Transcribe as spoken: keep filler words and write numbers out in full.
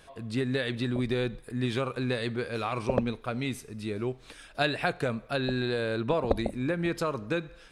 ديال اللاعب ديال الوداد اللي جر اللاعب العرجون من القميص ديالو. الحكم البارودي لم يتردد